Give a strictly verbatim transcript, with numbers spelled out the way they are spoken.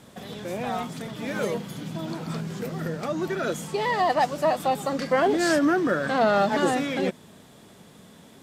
Okay, thank you. Sure. Oh, look at us. Yeah, that was outside Sunday brunch. Yeah, I remember. Oh, I hi. See you.